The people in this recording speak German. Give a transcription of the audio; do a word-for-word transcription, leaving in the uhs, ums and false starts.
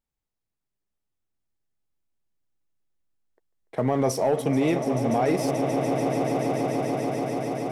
Kann man das Auto nehmen und meist